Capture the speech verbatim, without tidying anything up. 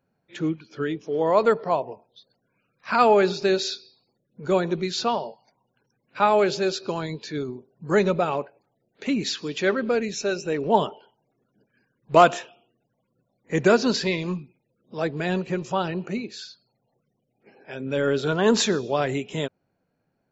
two, three, four other problems. How is this going to be solved? How is this going to bring about peace, which everybody says they want? But it doesn't seem like man can find peace. And there is an answer why he can't.